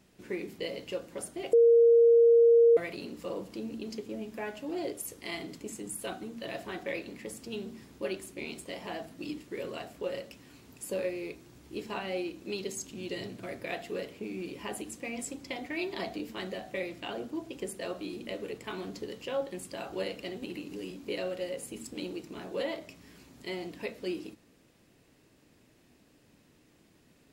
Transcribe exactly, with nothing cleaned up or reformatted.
improve their job prospects. Already involved in interviewing graduates, and this is something that I find very interesting, what experience they have with real life work. So if I meet a student or a graduate who has experience in tendering, I do find that very valuable because they'll be able to come onto the job and start work and immediately be able to assist me with my work, and hopefully